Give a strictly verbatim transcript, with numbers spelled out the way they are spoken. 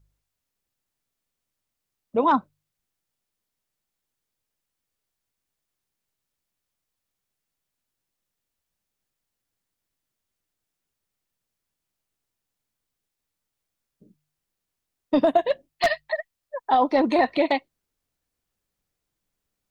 Đúng không? Ờ, ok ok ok.